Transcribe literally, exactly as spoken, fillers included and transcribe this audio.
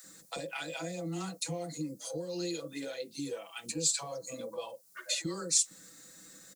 I, I, I am not talking poorly of the idea. I'm just talking about pure